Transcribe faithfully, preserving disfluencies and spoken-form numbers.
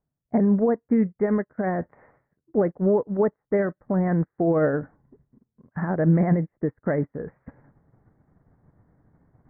And what do Democrats, like, wh- what's their plan for how to manage this crisis?